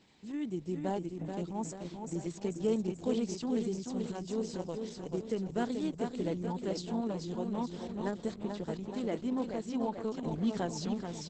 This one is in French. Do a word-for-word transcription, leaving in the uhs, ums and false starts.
Vu des débats, des conférences, des escape games, des projections, des émissions de radio sur des thèmes variés tels que l'alimentation, l'environnement, l'interculturalité, la démocratie ou encore l'immigration,